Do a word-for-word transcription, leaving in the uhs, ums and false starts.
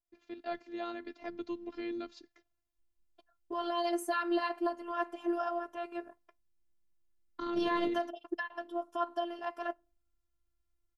في الأكل يعني بتحب تطبخي إيه لنفسك؟ والله أنا لسه عاملة أكلة دلوقتي حلوة أوي هتعجبك. عاملة يعني إيه؟ تدريب لعبة وتفضل الأكلات.